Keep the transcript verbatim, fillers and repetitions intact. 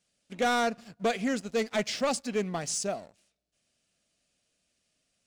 God, but here's the thing, I trusted in myself.